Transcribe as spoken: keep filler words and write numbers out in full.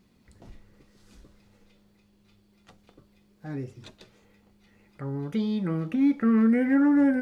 Allez-y.